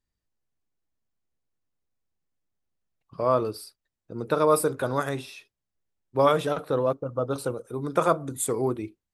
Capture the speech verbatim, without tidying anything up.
خالص. المنتخب اصلا كان وحش، بقى وحش اكتر واكتر، بقى بيخسر المنتخب السعودي.